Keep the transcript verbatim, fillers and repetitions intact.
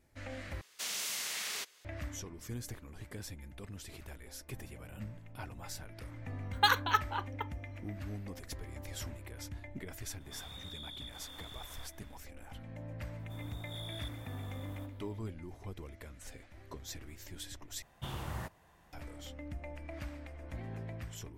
Soluciones tecnológicas en entornos digitales que te llevarán a lo más alto. Un mundo de experiencias únicas gracias al desarrollo de máquinas capaces de emocionar. Todo el lujo a tu alcance con servicios exclusivos. Soluciones